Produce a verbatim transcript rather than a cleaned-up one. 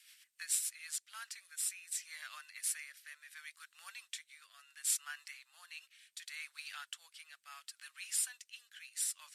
This is Planting the Seeds here on S A F M. A very good morning to you on this Monday morning. Today we are talking about the recent increase of